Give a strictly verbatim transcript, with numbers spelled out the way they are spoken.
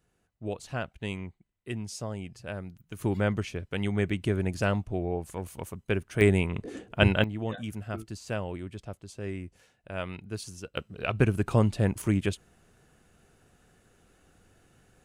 what's happening inside um, the full membership, and you'll maybe give an example of, of, of a bit of training, and, and you won't yeah. even have to sell. You'll just have to say, um, this is a, a bit of the content free, just